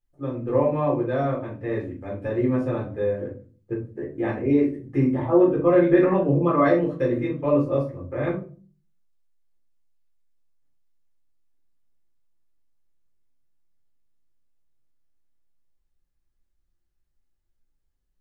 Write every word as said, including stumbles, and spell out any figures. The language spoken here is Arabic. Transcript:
اصلا دراما وده فانتازي، فانت ليه مثلا ت... ت... يعني ايه ت- تحاول تقارن بينهم وهم نوعين مختلفين خالص اصلا، فاهم؟